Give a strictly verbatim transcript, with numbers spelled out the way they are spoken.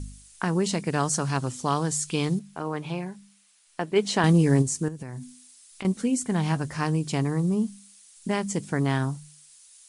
I wish I could also have a flawless skin, oh and hair. A bit shinier and smoother. And please can I have a Kylie Jenner in me? That's it for now.